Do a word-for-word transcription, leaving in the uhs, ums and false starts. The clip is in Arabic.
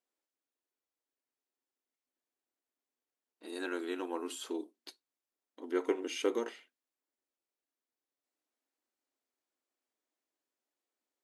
عينين رجلين ومالوش صوت وبياكل من الشجر.